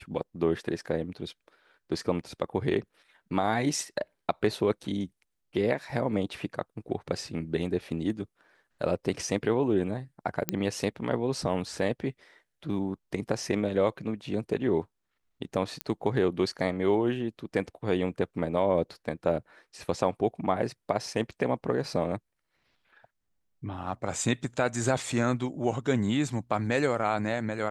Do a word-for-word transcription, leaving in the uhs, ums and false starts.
Tipo, bota dois, três quilômetros, dois quilômetros para correr. Mas a pessoa que quer realmente ficar com o corpo assim bem definido, ela tem que sempre evoluir, né? A academia é sempre uma evolução, sempre tu tenta ser melhor que no dia anterior. Então, se tu correu dois quilômetros hoje, tu tenta correr em um tempo menor, tu tenta se esforçar um pouco mais para sempre ter uma progressão, né? Para sempre estar desafiando o organismo para melhorar, né? Melhorar